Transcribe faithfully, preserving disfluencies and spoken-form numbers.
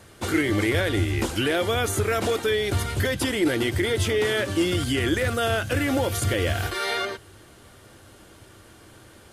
Крым Реалии для вас работает Катерина Некречия и Елена Римовская.